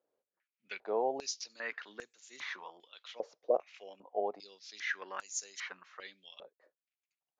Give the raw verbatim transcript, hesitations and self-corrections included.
The goal is to make LibVisual a cross-platform audio visualization framework.